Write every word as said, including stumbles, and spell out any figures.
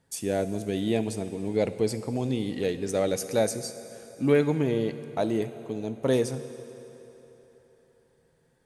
Nos veíamos en algún lugar pues en común y, y ahí les daba las clases. Luego me alié con una empresa